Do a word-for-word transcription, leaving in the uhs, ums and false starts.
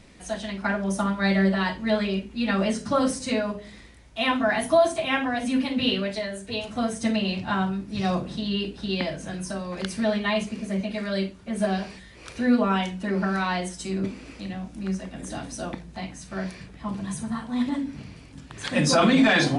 Such an incredible songwriter that really, you know, is close to Amber, as close to Amber as you can be, which is being close to me. Um, you know, he he is, and so it's really nice because I think it really is a through line through her eyes to, you know, music and stuff. So thanks for helping us with that, Landon. And some of you guys